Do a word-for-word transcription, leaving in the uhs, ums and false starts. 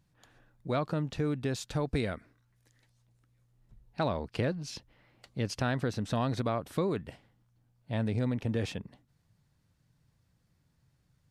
Welcome to Dystopia. Hello, kids. It's time for some songs about food and the human condition.